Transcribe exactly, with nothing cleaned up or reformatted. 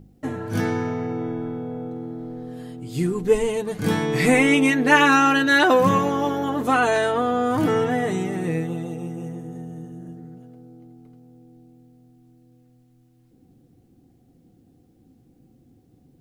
You've been hanging out in that old violin.